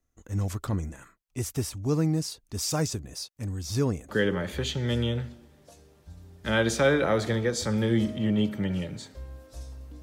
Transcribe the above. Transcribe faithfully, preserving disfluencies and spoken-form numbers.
in overcoming them. It's this willingness, decisiveness, and resilience. Created my fishing minion, and I decided I was going to get some new unique minions.